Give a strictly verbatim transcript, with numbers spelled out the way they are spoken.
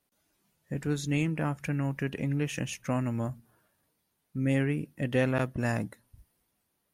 It was named after noted English astronomer Mary Adela Blagg.